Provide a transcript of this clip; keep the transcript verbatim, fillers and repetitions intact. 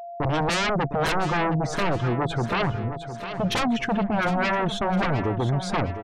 When he learned that the young girl beside her was her daughter, the judge treated the young girl so younger than himself,